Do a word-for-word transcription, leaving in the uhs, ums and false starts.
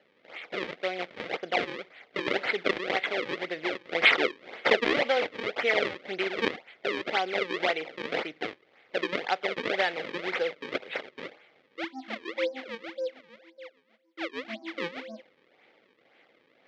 and was going up to the W, the rest would be natural over the V or C. So if any of those two materials can be used, then the child may be ready for the C P. But again, up until then, we can use those two versions.